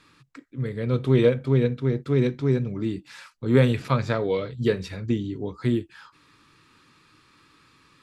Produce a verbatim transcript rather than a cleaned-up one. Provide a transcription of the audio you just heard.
每个人都多一点多一点多一多一点多一点努力，我愿意放下我眼前的利益，我可以